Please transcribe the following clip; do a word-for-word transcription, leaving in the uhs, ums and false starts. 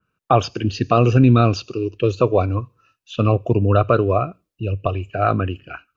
Els principals animals productors de guano són el cormorà peruà i el pelicà americà.